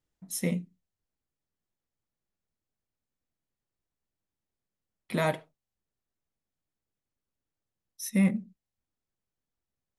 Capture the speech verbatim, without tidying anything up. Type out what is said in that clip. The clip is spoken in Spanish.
Sí, claro, sí.